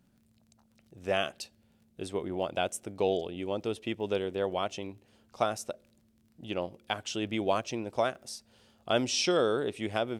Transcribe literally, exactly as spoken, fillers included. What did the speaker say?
That is what we want. That's the goal. You want those people that are there watching class to, you know, actually be watching the class. I'm sure if you have a,